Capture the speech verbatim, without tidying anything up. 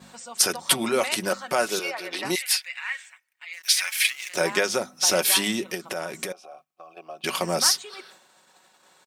cette douleur qui n'a pas de, de limite. Sa fille est à Gaza. Sa fille est à Gaza, dans les mains du Hamas.